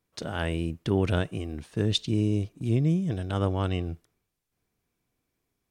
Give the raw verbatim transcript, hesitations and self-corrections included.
a daughter in first year uni and another one in